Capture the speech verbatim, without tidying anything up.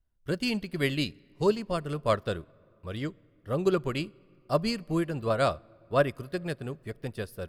ప్రతి ఇంటికి వెళ్లి హోలీ పాటలు పాడతారు మరియు రంగుల పొడి, అబీర్ పూయడం ద్వారా వారి కృతజ్ఞతను వ్యక్తం చేస్తారు.